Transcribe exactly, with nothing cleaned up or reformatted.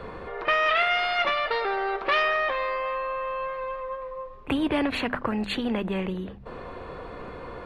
Týden však končí nedělí.